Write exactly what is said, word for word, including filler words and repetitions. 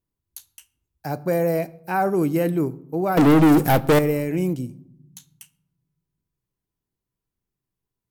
Àpẹẹrẹ arrow yellow ó wà lórí àpẹẹrẹ ríǹgì.